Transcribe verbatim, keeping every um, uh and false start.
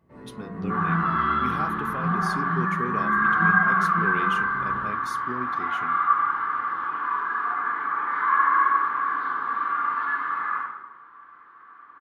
reinforcement learning, we have to find a suitable trade-off between exploration and exploitation.